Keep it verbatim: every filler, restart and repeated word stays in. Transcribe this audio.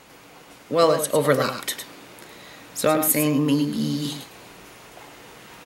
well, it's overlapped. So I'm saying maybe